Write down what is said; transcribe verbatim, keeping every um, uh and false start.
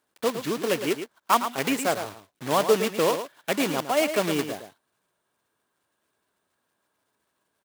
ᱛᱚᱵ ᱡᱩᱛ ᱞᱟᱹᱜᱤᱫ ᱟᱢ ᱟᱹᱰᱤ ᱥᱟᱨᱦᱟᱣ ᱱᱚᱣᱟ ᱫᱚ ᱱᱤᱛᱚᱜ ᱟᱹᱰᱤ ᱱᱟᱯᱟᱭ ᱠᱟᱹᱢᱤᱭᱮᱫᱟ